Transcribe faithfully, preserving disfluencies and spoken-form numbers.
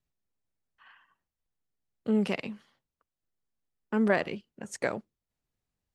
Okay. I'm ready. Let's go.